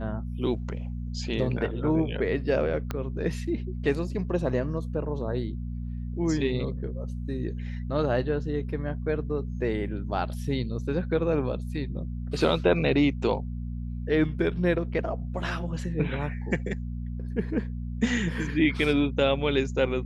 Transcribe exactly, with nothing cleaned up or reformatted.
Ah, Lupe. Sí, donde la, la señora. Lupe, ya me acordé, sí. Que eso siempre salían unos perros ahí. Uy, Sí, no, qué fastidio. No, ¿sabes? Yo sí que me acuerdo del Barcino. ¿Usted se acuerda del Barcino? eso era un ternerito. Un ternero que era bravo ese berraco. Sí, que nos gustaba molestarlos